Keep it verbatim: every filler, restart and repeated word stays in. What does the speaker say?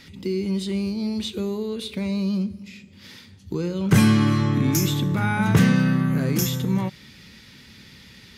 Didn't seem so strange. Well, you used to buy, I used to moan.